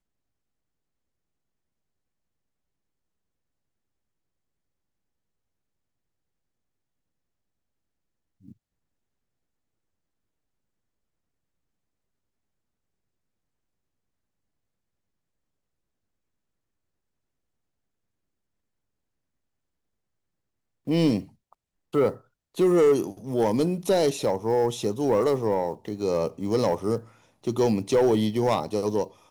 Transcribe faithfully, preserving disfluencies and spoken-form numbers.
嗯，是，就是我们在小时候写作文儿的时候，这个语文老师就给我们教过一句话，叫做